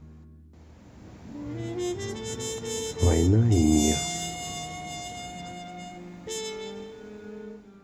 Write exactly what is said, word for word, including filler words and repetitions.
«Война и мир».